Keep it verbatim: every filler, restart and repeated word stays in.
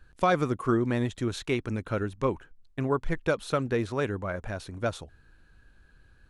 Five of the crew managed to escape in the cutter's boat and were picked up some days later by a passing vessel.